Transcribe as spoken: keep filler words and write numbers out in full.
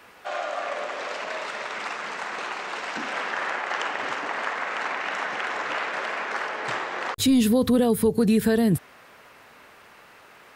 Cinci voturi au făcut diferență.